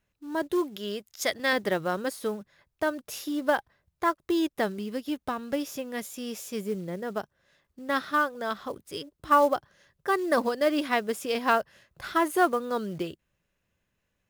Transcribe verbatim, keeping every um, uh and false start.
ꯃꯗꯨꯒꯤ ꯆꯠꯅꯗ꯭ꯔꯕ ꯑꯃꯁꯨꯡ ꯇꯝꯊꯤꯕ ꯇꯥꯛꯄꯤ ꯇꯝꯕꯤꯕꯒꯤ ꯄꯥꯝꯕꯩꯁꯤꯡ ꯑꯁꯤ ꯁꯤꯖꯤꯟꯅꯅꯕ ꯅꯍꯥꯛꯅ ꯍꯧꯖꯤꯛ ꯐꯥꯎꯕ ꯀꯟꯅ ꯍꯣꯠꯅꯔꯤ ꯍꯥꯏꯕꯁꯤ ꯑꯩꯍꯥꯛ ꯊꯥꯖꯕ ꯉꯝꯗꯦ ꯫